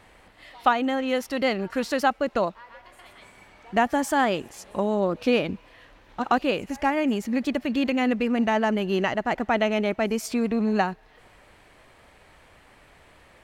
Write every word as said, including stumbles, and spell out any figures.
Final year student, kursus apa tu? Data science. Oh, okay. Okay, sekarang ni sebelum kita pergi dengan lebih mendalam lagi, nak dapat kepandangan daripada Stu dulu lah.